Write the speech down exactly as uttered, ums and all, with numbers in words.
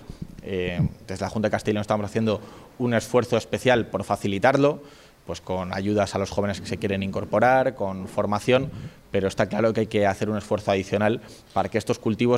Eh, desde la Junta de Castilla y León estamos haciendo un esfuerzo especial por facilitarlo, pues con ayudas a los jóvenes que se quieren incorporar, con formación, pero está claro que hay que hacer un esfuerzo adicional para que estos cultivos